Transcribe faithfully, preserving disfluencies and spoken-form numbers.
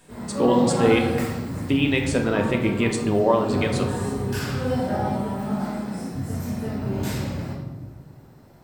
It's Golden State, Phoenix, and then I think against New Orleans against a